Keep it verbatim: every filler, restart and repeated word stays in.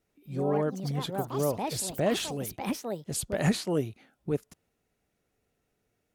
your, your musical, musical growth, growth especially, especially, especially, especially with